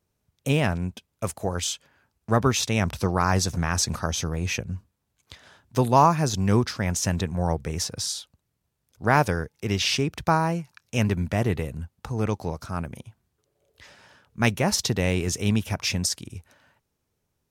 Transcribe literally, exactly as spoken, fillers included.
and, of course, rubber-stamped the rise of mass incarceration. The law has no transcendent moral basis. Rather, it is shaped by and embedded in political economy. My guest today is Amy Kapczynski.